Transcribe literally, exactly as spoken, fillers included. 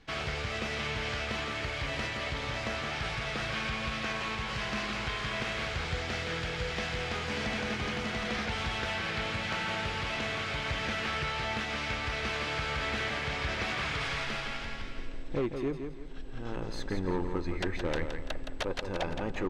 Hey Tube, uh, Scringle Fuzzy here, sorry, but uh, Nitro